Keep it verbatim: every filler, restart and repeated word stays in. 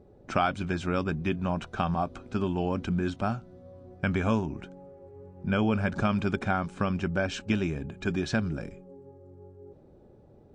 tribes of Israel that did not come up to the Lord to Mizpah? And behold, no one had come to the camp from Jabesh Gilead to the assembly.